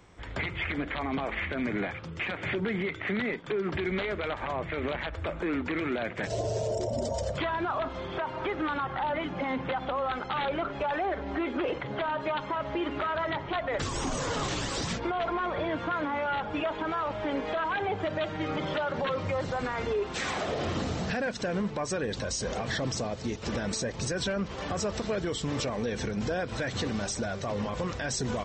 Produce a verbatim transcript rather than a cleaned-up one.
Hiç kimi tanımak istəmirlər. Kasıbı yetimi öldürməyə belə hazırlar, hətta öldürürlər də. Cəmi otuz səkkiz manat əril pensiyası olan aylıq gəlir, güclü iqtisadiyyata bir qara ləkədir. Normal insan həyatı yaşamaq üçün daha neçə bəsizliklər boyu gözləməliyik. Hər həftənin bazar ertəsi axşam saat yeddidən səkkizəcən Azadlıq Radiosunun canlı efirində vəkil məsləhət almağın əsl vaxtıdır.